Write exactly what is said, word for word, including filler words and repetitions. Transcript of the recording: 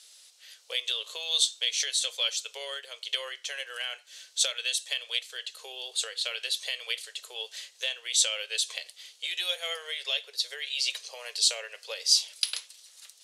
Wait until it cools, make sure it still flushes the board, hunky-dory, turn it around, solder this pin, wait for it to cool, sorry, solder this pin, wait for it to cool, then resolder this pin. You do it however you'd like, but it's a very easy component to solder into place.